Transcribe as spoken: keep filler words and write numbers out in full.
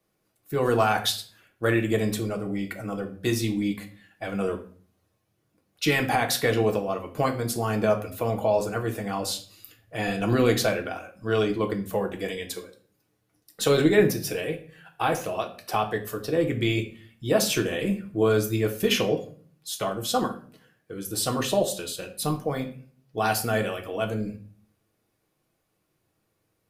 Feel relaxed, ready to get into another week, another busy week. I have another jam-packed schedule with a lot of appointments lined up and phone calls and everything else. And I'm really excited about it. Really looking forward to getting into it. So as we get into today, I thought the topic for today could be, yesterday was the official start of summer. It was the summer solstice at some point last night at like eleven